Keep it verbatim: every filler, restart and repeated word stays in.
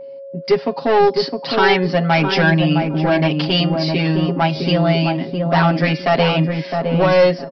difficult, difficult times in my times journey, in my journey when it came when to it came my healing, my healing boundary setting, boundary setting was